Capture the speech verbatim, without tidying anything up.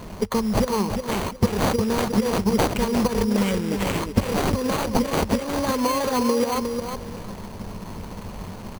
Com jo, personatges buscant vermell, personatges fent l'amor amb l'home